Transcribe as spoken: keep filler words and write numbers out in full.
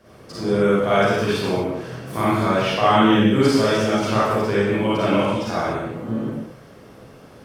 eine weite Richtung Frankreich, Spanien, Österreich ganz stark vertreten und dann noch Italien.